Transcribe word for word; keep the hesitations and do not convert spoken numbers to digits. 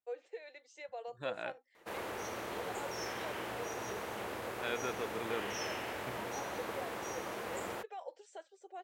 LoL'de öyle bir şey var. Hatta sen Evet evet hatırlıyorum. Ben otur saçma sapan